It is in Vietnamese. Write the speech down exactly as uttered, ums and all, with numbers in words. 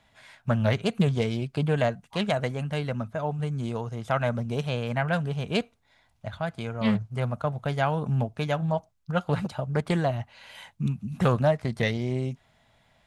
Mình nghĩ ít như vậy, kiểu như là kéo dài thời gian thi là mình phải ôn thi nhiều, thì sau này mình nghỉ hè, năm đó mình nghỉ hè ít là khó chịu Ừ. rồi. Nhưng mà có một cái dấu một cái dấu mốc rất quan trọng, đó chính là, ừ, thường á thì chị